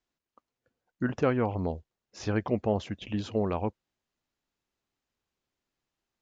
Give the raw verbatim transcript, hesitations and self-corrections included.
Ultérieurement, ces récompenses utiliseront la reconnaissance